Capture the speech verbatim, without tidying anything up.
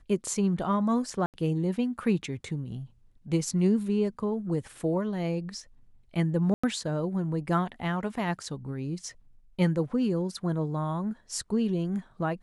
It seemed almost like a living creature to me, this new vehicle with four legs, and the more so when we got out of axle grease, and the wheels went along, squealing like